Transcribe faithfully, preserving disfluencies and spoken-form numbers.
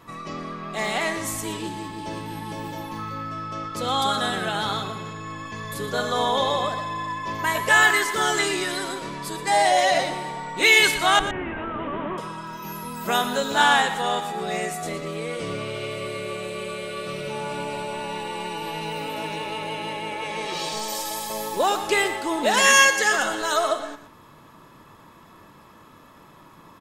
and see. Turn around to the Lord. My God is calling you today. He's calling you from the life of wasted years. Walking cool.